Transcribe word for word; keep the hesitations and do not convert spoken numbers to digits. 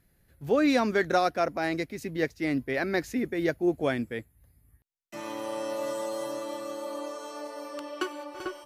वही हम विड्रॉ कर पाएंगे किसी भी एक्सचेंज पे, एम एक्स सी पे या KuCoin पे।